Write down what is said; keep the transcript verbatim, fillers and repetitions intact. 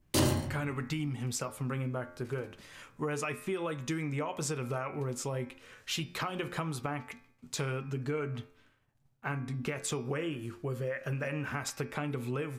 kind of redeem himself and bring him back to good. Whereas I feel like doing the opposite of that, where it's like she kind of comes back to the good and gets away with it and then has to kind of live